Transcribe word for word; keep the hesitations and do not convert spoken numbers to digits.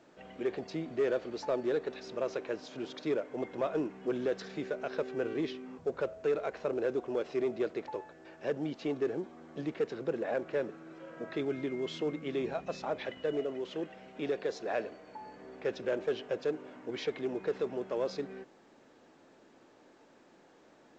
الا كنتي دايرها في البسطام ديالك كتحس براسك هز فلوس كثيره ومطمئن، ولات خفيفه اخف من الريش وكطير اكثر من هذوك المؤثرين ديال تيك توك. هاد مئتين درهم اللي كتغبر العام كامل وكيولي الوصول اليها اصعب حتى من الوصول الى كاس العالم، كتبان فجاه وبشكل مكثف متواصل.